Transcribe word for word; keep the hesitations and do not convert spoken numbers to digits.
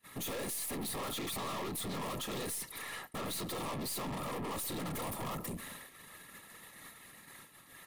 čo jesť, tak by som radšej išla na ulicu, nemala čo jesť, namiesto toho, aby som robila studené telefonáty.